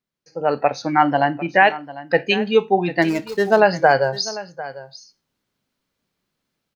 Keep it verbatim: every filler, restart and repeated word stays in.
del personal de l'entitat que tingui o pugui tenir accés a les dades.